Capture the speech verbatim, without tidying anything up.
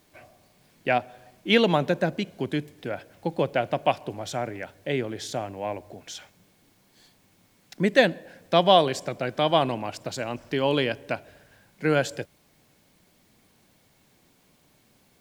Ja ilman tätä pikkutyttöä koko tämä tapahtumasarja ei olisi saanut alkunsa. Miten tavallista tai tavanomasta se, Antti, oli, että ryöstettiin?